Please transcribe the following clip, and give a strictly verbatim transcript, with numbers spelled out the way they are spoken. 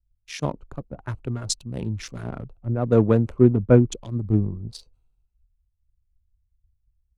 Shot cut the aftermast main shroud. Another went through the boat on the booms.